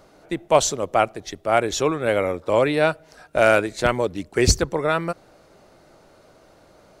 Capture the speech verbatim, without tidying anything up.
Possono partecipare solo nella graduatoria eh, diciamo, di questo programma?